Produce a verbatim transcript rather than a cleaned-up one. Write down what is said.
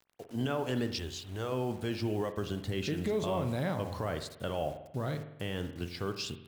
no images, no visual representations it goes of, on now. of Christ at all. Right. And the church